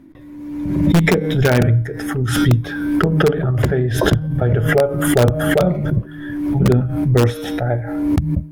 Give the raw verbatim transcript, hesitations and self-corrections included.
He kept driving at full speed, totally unfazed by the flap, flap, flap of the burst tire.